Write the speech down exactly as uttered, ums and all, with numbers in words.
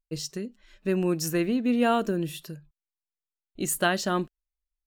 ve mucizevi bir yağa dönüştü. İster şampuan